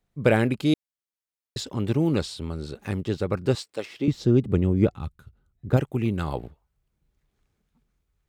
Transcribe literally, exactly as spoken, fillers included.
برانڈ کِس أنٛدروٗنس منٛز امِچہِ زبردست تشریح سۭتۍ بنیوو یہِ اکھ گھرکُلی ناو۔